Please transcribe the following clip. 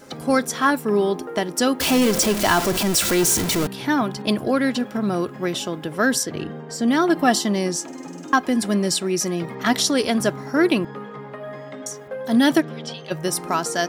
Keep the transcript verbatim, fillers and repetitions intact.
Courts have ruled that it's okay to take the applicant's race into account in order to promote racial diversity. So now the question is, what happens when this reasoning actually ends up hurting? Another critique of this process